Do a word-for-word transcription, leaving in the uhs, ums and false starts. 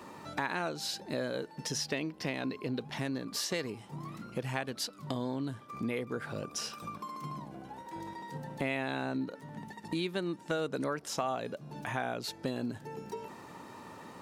As a distinct and independent city, it had its own neighborhoods. And even though the North Side has been